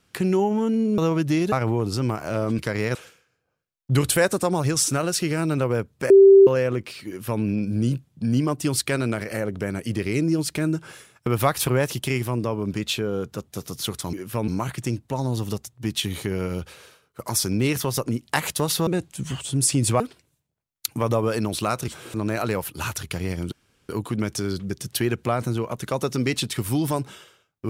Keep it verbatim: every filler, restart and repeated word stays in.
genomen wat we deden. Rare woorden, maar um, carrière. Door het feit dat het allemaal heel snel is gegaan en dat wij eigenlijk van nie, niemand die ons kende naar eigenlijk bijna iedereen die ons kende, hebben we vaak het verwijt gekregen van dat we een beetje dat dat, dat soort van, van marketingplan was of dat het een beetje ge, geanceneerd was, dat het niet echt was. Wat, misschien zwaar. Wat dat we in ons latere, allee, of latere carrière, ook goed met de, met de tweede plaat en zo, had ik altijd een beetje het gevoel van we